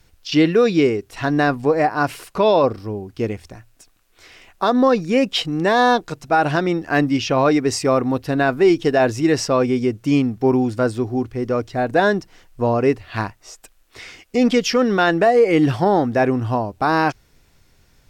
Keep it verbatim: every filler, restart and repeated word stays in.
جلوی تنوع افکار رو گرفتند. اما یک نقد بر همین اندیشه های بسیار متنوعی که در زیر سایه دین بروز و ظهور پیدا کردند وارد هست. اینکه چون منبع الهام در اونها بخش